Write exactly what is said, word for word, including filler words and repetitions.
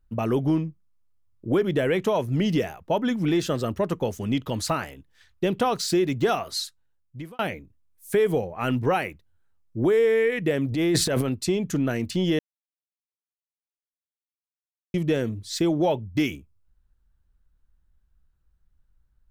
Balogun, wey be director of media, public relations and protocol for NIDCOM sign, dem tok say the girls, Divine, Favour and Bright, wey dem dey seventeen to nineteen years give dem say work dey.